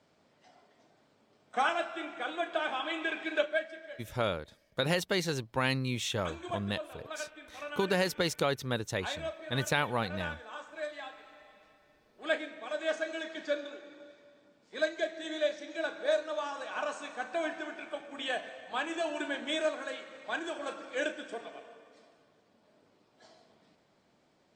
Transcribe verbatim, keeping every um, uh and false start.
You've heard, but Headspace has a brand new show on Netflix called The Headspace Guide to Meditation, and it's out right now.